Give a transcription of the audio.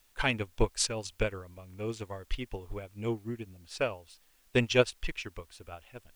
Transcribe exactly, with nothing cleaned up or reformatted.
kind of book sells better among those of our people who have no root in themselves than just picture books about heaven?